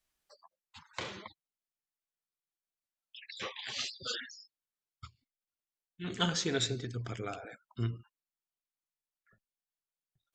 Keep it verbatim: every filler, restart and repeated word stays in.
Mm, ah sì, ne ho sentito parlare. Mm.